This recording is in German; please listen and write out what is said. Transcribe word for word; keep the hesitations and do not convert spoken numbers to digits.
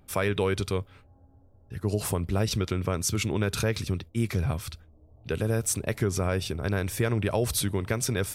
Pfeil deutete. Der Geruch von Bleichmitteln war inzwischen unerträglich und ekelhaft. In der letzten Ecke sah ich in einer Entfernung die Aufzüge und ganz in der